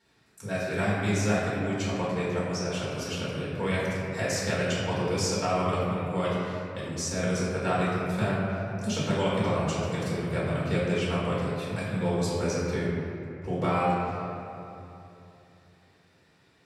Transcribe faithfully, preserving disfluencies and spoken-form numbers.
Lehet, hogy ránk bízzák egy új csapat létrehozását, az is lehet, hogy egy projekthez kell egy csapatot összeválogatnunk, vagy egy új szervezetet állítunk fel. Esetleg valaki tanácsot kér tőlünk ebben a kérdésben, vagy hogy nekünk dolgozó vezető próbál